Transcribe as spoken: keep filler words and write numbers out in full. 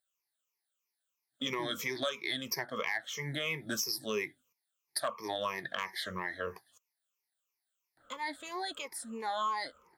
you know, if you like any type of action game, this is, like, top of the line action right here. And I feel like it's not